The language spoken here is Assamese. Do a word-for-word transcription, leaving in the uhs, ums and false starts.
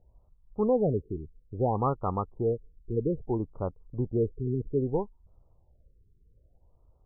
কোনে জানিছিল যে আমাৰ কামাক্ষীয়ে প্ৰৱেশ পৰীক্ষাত দ্বিতীয় স্থান লাভ কৰিব?